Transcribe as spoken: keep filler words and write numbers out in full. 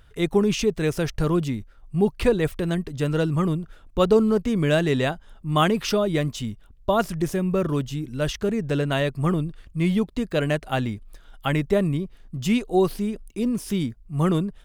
एकोणीसशे त्रेसष्ट रोजी मुख्य लेफ्टनंट जनरल म्हणून पदोन्नती मिळालेल्या माणेकशॉ यांची पाच डिसेंबर रोजी लष्करी दलनायक म्हणून नियुक्ती करण्यात आली आणि त्यांनी जी.ओ.सी. इन सी म्हणून